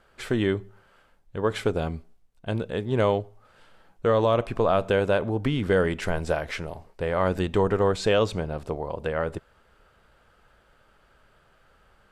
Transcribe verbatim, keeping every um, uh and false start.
works for you, it works for them. And, you know, there are a lot of people out there that will be very transactional. They are the door-to-door salesman of the world. They are the